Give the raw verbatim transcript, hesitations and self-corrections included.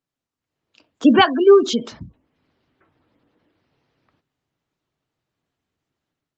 Тебя глючит.